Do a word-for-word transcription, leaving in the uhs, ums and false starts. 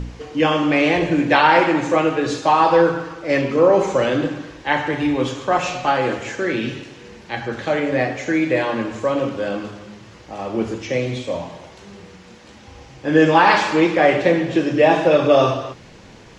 young man who died in front of his father and girlfriend after he was crushed by a tree, after cutting that tree down in front of them uh, with a chainsaw. And then last week I attended to the death of a